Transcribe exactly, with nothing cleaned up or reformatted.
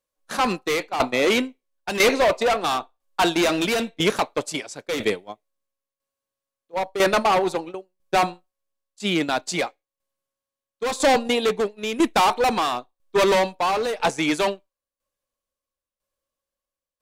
khăm tế cả mẹ in anh ấy rõ chăng à à liang liên bí khát to chia sa cây về wa tua pen nam au zong lung dam chi na chia tua som ni le gung ni ni tak lama tua lom pa le azi zong